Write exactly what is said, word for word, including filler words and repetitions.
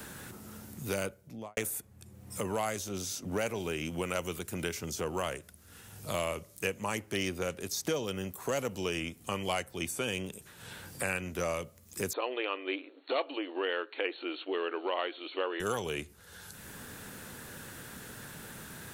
that life arises readily whenever the conditions are right. Uh, it might be that it's still an incredibly unlikely thing, and uh, it's only on the doubly rare cases where it arises very early